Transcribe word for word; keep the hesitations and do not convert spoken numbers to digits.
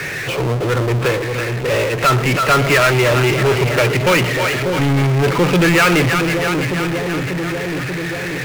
sono veramente eh, tanti, tanti anni, anni molto stretti. Poi mh, nel corso degli anni